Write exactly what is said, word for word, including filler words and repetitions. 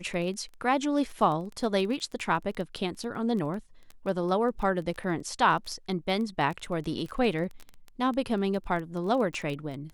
trades gradually fall till they reach the Tropic of Cancer on the north, where the lower part of the current stops and bends back toward the equator, now becoming a part of the lower trade wind.